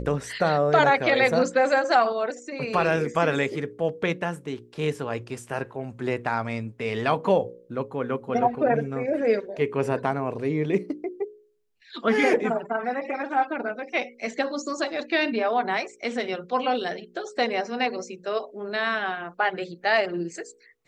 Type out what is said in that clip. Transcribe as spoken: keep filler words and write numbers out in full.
tostado de la Para que le cabeza. guste ese sabor, Para, sí, para sí, sí. elegir popetas de queso hay que estar completamente loco, loco, loco, De loco. Uy, no, acuerdísimo. qué cosa tan horrible. Oye, pero también es que me estaba acordando que es que justo un señor que vendía Bonais, el señor por los laditos tenía su negocito, una bandejita de dulces